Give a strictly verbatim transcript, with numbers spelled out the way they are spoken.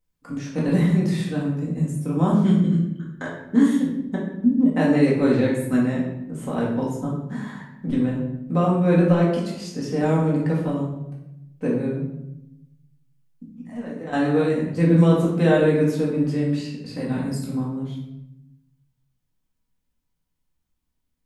Gümüşhane'de düşüren bir enstrüman. Yani nereye koyacaksın hani sahip olsan gibi. Ben böyle daha küçük işte şey harmonika falan seviyorum. Evet yani böyle cebime atıp bir yerlere götürebileceğim ş- şeyler, enstrümanlar.